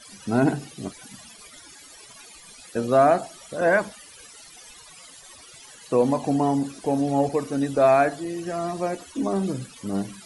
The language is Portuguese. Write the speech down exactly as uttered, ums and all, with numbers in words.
né? Exato, é, toma como uma, como uma oportunidade e já vai acostumando, né?